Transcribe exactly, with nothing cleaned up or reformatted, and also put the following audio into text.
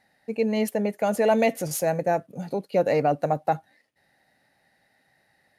niistä, mitkä on siellä metsässä ja mitä tutkijat ei välttämättä